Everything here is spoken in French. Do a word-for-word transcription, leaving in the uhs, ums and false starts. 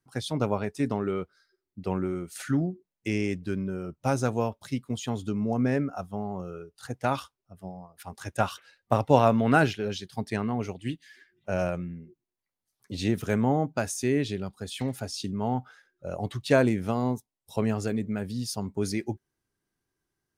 l'impression d'avoir été dans le, dans le flou et de ne pas avoir pris conscience de moi-même avant euh, très tard, avant, enfin très tard, par rapport à mon âge, là, j'ai trente et un ans aujourd'hui, euh, j'ai vraiment passé, j'ai l'impression facilement, euh, en tout cas les vingt premières années de ma vie, sans me poser aucune